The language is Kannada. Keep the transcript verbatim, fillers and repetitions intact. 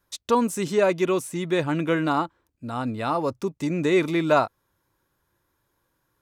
ಇಷ್ಟೊಂದ್ ಸಿಹಿಯಾಗಿರೋ ಸೀಬೆ ಹಣ್ಣ್ಗಳ್ನ ನಾನ್ ಯಾವತ್ತೂ ತಿಂದೇ ಇರ್ಲಿಲ್ಲ!